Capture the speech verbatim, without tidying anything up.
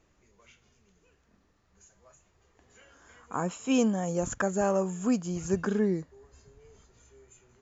афина я сказала выйди из игры